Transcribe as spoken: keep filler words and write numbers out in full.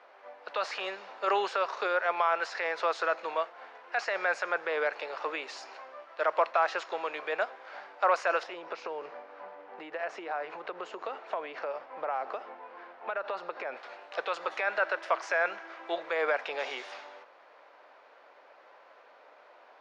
Het was geen roze geur en maneschijn zoals ze dat noemen. Er zijn mensen met bijwerkingen geweest. De rapportages komen nu binnen. Er was zelfs één persoon die de S C H heeft moeten bezoeken vanwege braken. Maar dat was bekend. Het was bekend dat het vaccin ook bijwerkingen heeft.